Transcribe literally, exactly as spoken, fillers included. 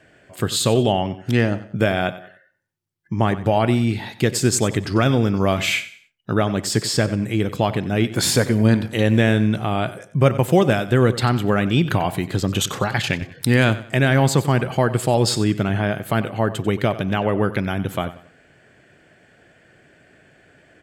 for so long yeah. that my body gets this like adrenaline rush around like six, seven, eight o'clock at night. The second wind. And then, uh, but before that, there are times where I need coffee because I'm just crashing. Yeah. And I also find it hard to fall asleep, and I, I find it hard to wake up. And now I work a nine to five.